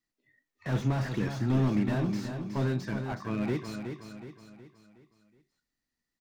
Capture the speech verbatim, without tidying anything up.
Els mascles no dominants poden ser acolorits.